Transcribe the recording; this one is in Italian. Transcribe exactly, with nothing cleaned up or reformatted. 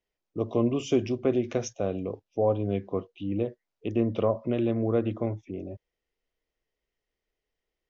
Lo condusse giù per il castello, fuori nel cortile, ed entrò nelle mura di confine.